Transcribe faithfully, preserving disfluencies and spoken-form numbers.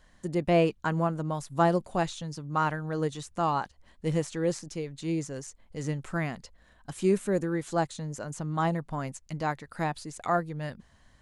the debate on one of the most vital questions of modern religious thought, the historicity of Jesus, is in print. A few further reflections on some minor points in Doctor Crapsey's argument.